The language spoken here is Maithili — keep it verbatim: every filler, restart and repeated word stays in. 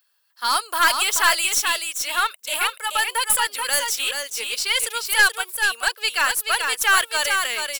हम भाग्यशाली छी जे हम एहन प्रबंधक सँ जुड़ल छी जे विशेष रूप सँ अपन टीमक विकास पर विचार करैत अछि।